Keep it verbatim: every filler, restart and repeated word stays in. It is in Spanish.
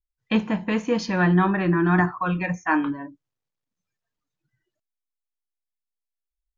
Esta especie lleva el nombre en honor a Holger Sander.